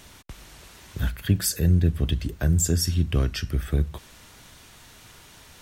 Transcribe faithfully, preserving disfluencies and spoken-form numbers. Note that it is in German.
Nach Kriegsende wurde die ansässige deutsche Bevölkerung